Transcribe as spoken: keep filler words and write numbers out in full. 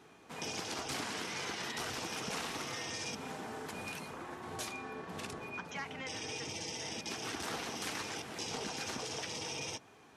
I'm jacking into the system.